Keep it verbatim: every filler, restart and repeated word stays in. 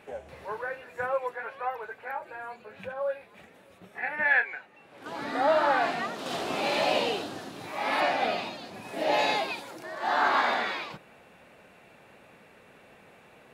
We're ready to go. We're going to start with a countdown for Shelly. ten, nine, eight, seven, six, five.